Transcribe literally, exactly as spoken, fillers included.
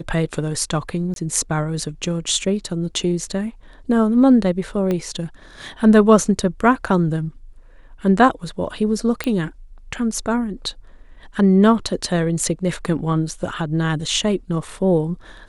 I paid for those stockings in Sparrows of George Street on the Tuesday, no, the Monday before Easter, and there wasn't a brack on them. And that was what he was looking at, transparent, and not at her insignificant ones that had neither shape nor form,